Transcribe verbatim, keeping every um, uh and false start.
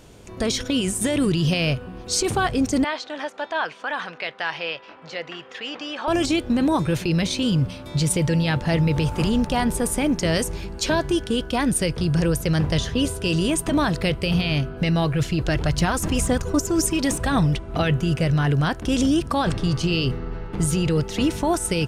तशखीस जरूरी है। शिफा इंटरनेशनल अस्पताल फराहम करता है जदीद थ्री डी होलोजिक मेमोग्राफी मशीन, जिसे दुनिया भर में बेहतरीन कैंसर सेंटर्स छाती के कैंसर की भरोसेमंद तशखीस के लिए इस्तेमाल करते हैं। मेमोग्राफी पर पचास फीसद खुसूसी डिस्काउंट और दीगर मालूमात के लिए कॉल कीजिए जीरो थ्री फोर सिक्स